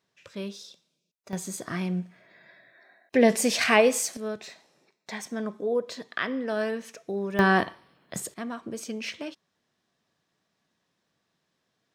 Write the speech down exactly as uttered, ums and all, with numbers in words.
Sprich, dass es einem plötzlich heiß wird, dass man rot anläuft oder es einfach ein bisschen schlecht.